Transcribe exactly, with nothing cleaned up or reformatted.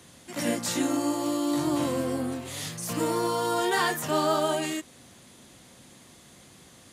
Crăciun, spune-ți voi